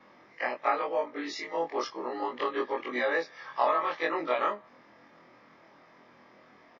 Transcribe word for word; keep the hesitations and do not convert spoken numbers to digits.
Catálogo amplísimo, pues con un montón de oportunidades, ahora más que nunca, ¿no?